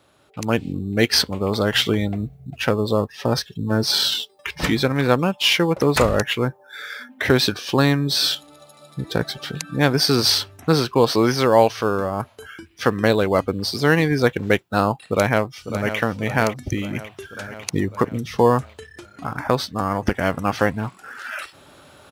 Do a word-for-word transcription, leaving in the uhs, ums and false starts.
I might make some of those actually and try those out fast. Get nice confused enemies. I'm not sure what those are actually. Cursed Flames. Yeah, this is this is cool. So these are all for uh, for melee weapons. Is there any of these I can make now that I have that, that I, I have, currently that have the I have, that I have, the equipment for? Uh, Hell's, no, I don't think I have enough right now.